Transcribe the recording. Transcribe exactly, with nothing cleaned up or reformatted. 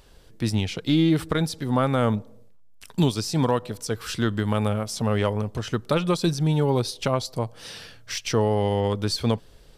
пізніше. І, в принципі, в мене, ну, за сім років цих в шлюбі в мене саме уявлення про шлюб теж досить змінювалось часто, що десь воно